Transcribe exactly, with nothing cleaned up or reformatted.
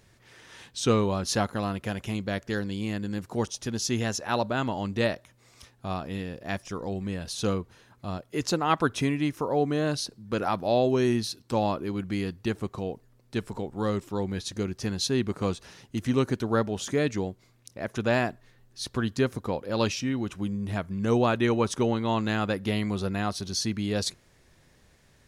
So uh, South Carolina kind of came back there in the end. And, of course, Tennessee has Alabama on deck uh, after Ole Miss. So uh, it's an opportunity for Ole Miss, but I've always thought it would be a difficult, difficult road for Ole Miss to go to Tennessee, because if you look at the Rebels' schedule, after that, it's pretty difficult. L S U, which we have no idea what's going on now. That game was announced at a C B S